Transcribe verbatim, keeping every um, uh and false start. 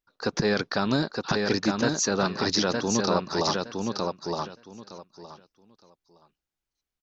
КТРКны аккредитациядан ажыратууну талап кылган.